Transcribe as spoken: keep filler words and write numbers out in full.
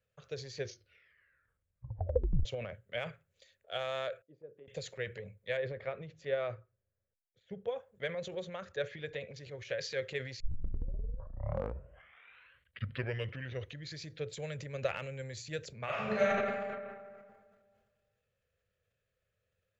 ach, das ist jetzt Zone, ja, äh, ist ja Data Scraping. Ja, ist ja gerade nicht sehr super, wenn man sowas macht. Ja, viele denken sich auch, scheiße, okay, wie gibt aber natürlich auch gewisse Situationen, die man da anonymisiert machen kann.